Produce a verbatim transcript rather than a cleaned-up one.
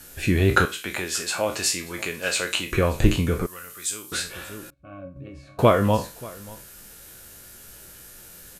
a few hiccups because it's hard to see Wigan, uh, sorry, Q P R picking up a run of results. Um, it's quite remarkable.